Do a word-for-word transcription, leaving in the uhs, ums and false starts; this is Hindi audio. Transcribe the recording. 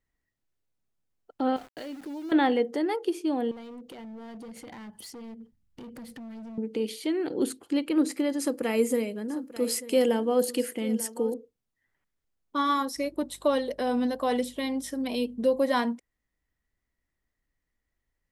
अ, एक वो बना लेते हैं ना किसी ऑनलाइन कैनवा जैसे ऐप से, एक कस्टमाइज इनविटेशन उस, लेकिन उसके लिए तो सरप्राइज रहेगा ना, तो उसके अलावा उसके फ्रेंड्स को। हाँ, उसके कुछ कॉल अ, मतलब कॉलेज फ्रेंड्स में एक दो को जानती